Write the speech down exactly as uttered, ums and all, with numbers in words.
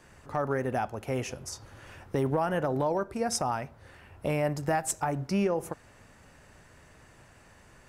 carbureted applications. They run at a lower P S I, and that's ideal for